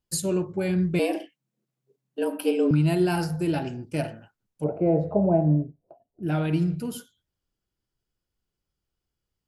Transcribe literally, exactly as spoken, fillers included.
solo pueden ver lo que ilumina el haz de la linterna, porque es como en laberintos